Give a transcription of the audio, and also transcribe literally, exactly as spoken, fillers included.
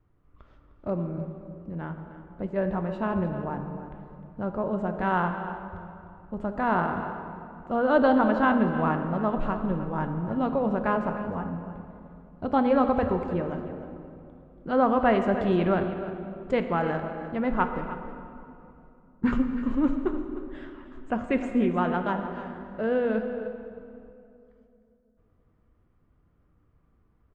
เอิ่มเดี๋ยวนะไปเดินธรรมชาติหนึ่งวันแล้วก็โอซาก้าโอซาก้าเราเดินธรรมชาติหนึ่งวันแล้วเราก็พักหนึ่งวันแล้วเราก็โอซาก้าสามวันแล้วตอนนี้เราก็ไปโตเกียวแล้วแล้วเราก็ไปสกีด้วยเจ็ดวันแล้วยังไม่พักเลยสักสิบสี่วันแล้วกันเออ